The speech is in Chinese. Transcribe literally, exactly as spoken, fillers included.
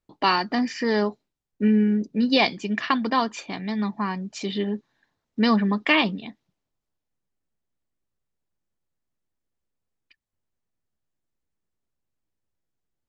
吧，但是，嗯，你眼睛看不到前面的话，你其实没有什么概念。